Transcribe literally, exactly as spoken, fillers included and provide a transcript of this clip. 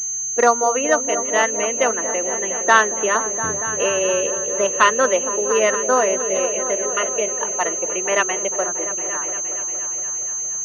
promovido generalmente a una segunda instancia, eh, dejando descubierto ese, ese lugar que, para el que primeramente fueron designados.